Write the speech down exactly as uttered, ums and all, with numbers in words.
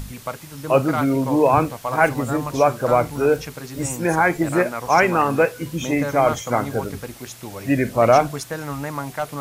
il Partito Democratico herkesin kulak kabarttığı, ismi herkese aynı anda iki şeyi çağrıştıran kadın. Biri para,